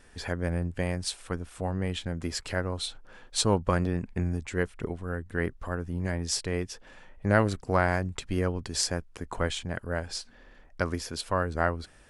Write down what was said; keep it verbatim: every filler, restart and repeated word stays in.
have been advanced for the formation of these kettles, so abundant in the drift over a great part of the United States, and I was glad to be able to set the question at rest, at least as far as I was.